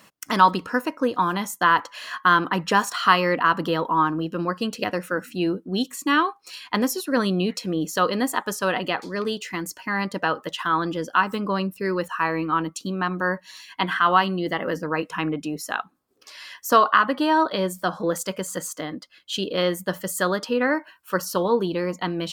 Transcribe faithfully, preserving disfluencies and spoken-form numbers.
And I'll be perfectly honest that um, I just hired Abigail on. We've been working together for a few weeks now, and this is really new to me. So in this episode, I get really transparent about the challenges I've been going through with hiring on a team member and how I knew that it was the right time to do so. So Abigail is the holistic assistant. She is the facilitator for soul leaders and mission